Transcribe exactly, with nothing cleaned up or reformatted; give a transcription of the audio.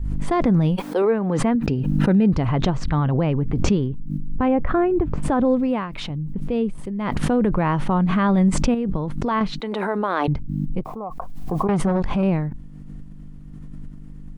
Suddenly, the room was empty, for Minta had just gone away with the tea. By a kind of subtle reaction, the face in that photograph on Hallin's table flashed into her mind. Its look, the grizzled hair,